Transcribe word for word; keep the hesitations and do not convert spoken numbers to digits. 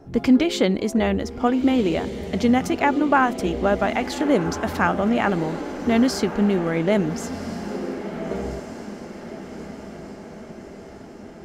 The condition is known as polymalia, a genetic abnormality whereby extra limbs are found on the animal, known as supernumerary limbs.